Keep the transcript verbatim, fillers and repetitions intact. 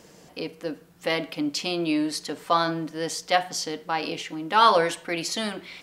If the Fed continues to fund this deficit by issuing dollars, pretty soon